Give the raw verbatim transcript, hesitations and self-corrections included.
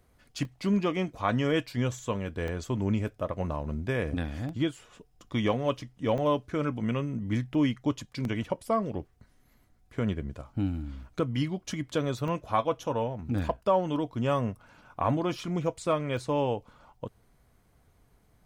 집중적인 관여의 중요성에 대해서 논의했다라고 나오는데 네. 이게 그 영어 영어 표현을 보면은 밀도 있고 집중적인 협상으로 표현이 됩니다. 음. 그러니까 미국 측 입장에서는 과거처럼 네. 탑다운으로 그냥 아무런 실무 협상에서